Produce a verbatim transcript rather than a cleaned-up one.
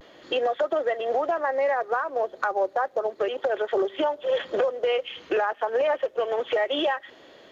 Y nosotros de ninguna manera vamos a votar por un proyecto de resolución donde la Asamblea se pronunciaría